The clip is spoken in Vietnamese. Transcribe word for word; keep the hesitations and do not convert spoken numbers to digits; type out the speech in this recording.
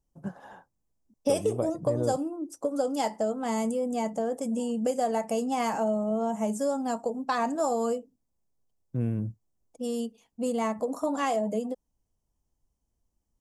kiểu Thế thì như vậy cũng nên cũng là giống cũng giống nhà tớ, mà như nhà tớ thì, thì bây giờ là cái nhà ở Hải Dương là cũng bán rồi, ừ, thì vì là cũng không ai ở đấy nữa.